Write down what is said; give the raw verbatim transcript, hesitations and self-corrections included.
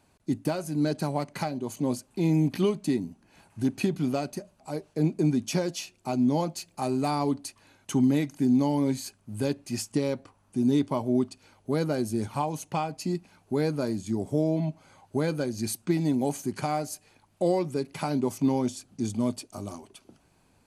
It doesn't matter what kind of noise, including the people that are in, in the church are not allowed to make the noise that disturb the neighborhood, whether it's a house party, whether it's your home, whether it's the spinning of the cars, all that kind of noise is not allowed.